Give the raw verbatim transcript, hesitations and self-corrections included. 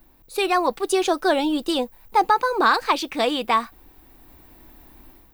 虽然我不接受个人预订，但帮帮忙还是可以的。